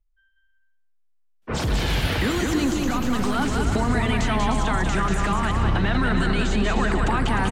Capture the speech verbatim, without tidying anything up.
You're listening to Dropping the Gloves with former N H L All-Star John Scott, a member of the Nation Network of podcasts.